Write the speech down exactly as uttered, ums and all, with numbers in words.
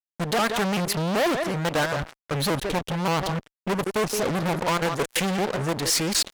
The doctor means Medically Madonna, observed Captain Lawton, with a face that would have honored the funeral of the deceased.